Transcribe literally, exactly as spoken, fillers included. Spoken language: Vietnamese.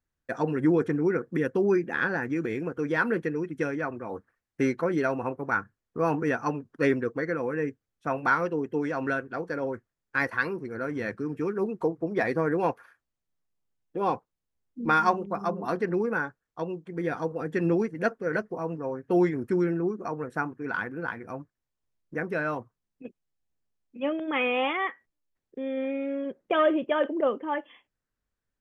Ông là vua trên núi rồi, bây giờ tôi đã là dưới biển mà tôi dám lên trên núi tôi chơi với ông rồi, thì có gì đâu mà không công bằng, đúng không? Bây giờ ông tìm được mấy cái đồ đó đi, xong báo với tôi, tôi với ông lên đấu tay đôi, ai thắng thì người đó về cưới công chúa, đúng cũng cũng vậy thôi, đúng không? Đúng không? Mà ông ông ở trên núi mà ông bây giờ ông ở trên núi thì đất là đất của ông rồi, tôi chui lên núi của ông làm sao mà tôi lại đến lại được ông? Dám chơi không? Nhưng mà um, chơi thì chơi cũng được thôi,